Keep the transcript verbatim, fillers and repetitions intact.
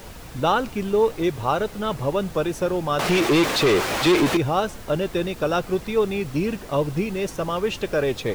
લાલ કિલ્લો એ ભારતના ભવન પરિસરોમાંથી એક છે જે ઇતિહાસ અને તેની કલાકૃતિઓની દીર્ઘ અવધિને સમાવિષ્ટ કરે છે.